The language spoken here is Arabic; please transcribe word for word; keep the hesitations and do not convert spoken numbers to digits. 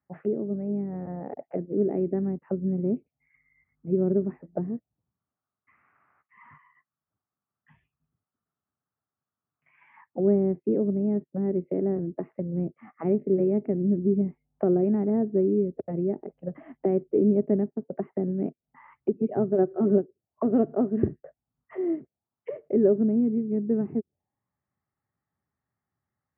وفي أغنية كانت بتقول أي دمعة حزن ليه، دي برضه باحبها. وفي أغنية اسمها رسالة من تحت الماء، عارف اللي هي كان بيها طالعين عليها زي تريقة كده، بتاعة إني أتنفس تحت الماء، اسمي أغرق أغرق أغرق أغرق. الأغنية دي بجد باحب